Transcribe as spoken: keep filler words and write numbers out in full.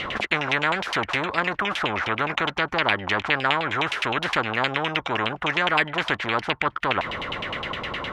इंजिनियरिंगसाठी आणि तू संशोधन करता त्या राज्याचे नाव ह्यो शोध संज्ञा नोंद करून तुझ्या राज्य सचिवाचो पत्तो लाव.